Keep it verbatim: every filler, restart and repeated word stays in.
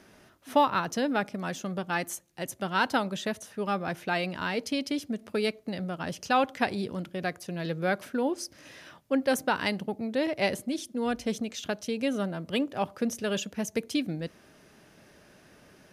Vor Arte war Kemal schon bereits als Berater und Geschäftsführer bei Flying Eye tätig mit Projekten im Bereich Cloud, K I und redaktionelle Workflows. Und das Beeindruckende, er ist nicht nur Technikstratege, sondern bringt auch künstlerische Perspektiven mit.